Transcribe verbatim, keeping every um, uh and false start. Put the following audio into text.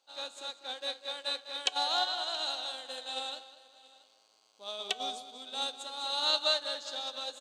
कसा कडकड कडाडला पाऊस फुलाचा वर्षाव